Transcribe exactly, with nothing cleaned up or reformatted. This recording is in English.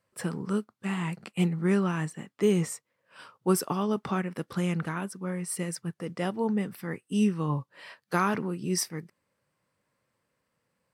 to look back and realize that this was all a part of the plan. God's word says what the devil meant for evil, God will use for good.